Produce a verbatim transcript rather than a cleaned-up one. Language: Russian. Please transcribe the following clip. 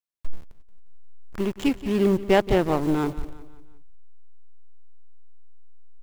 включи фильм пятая волна.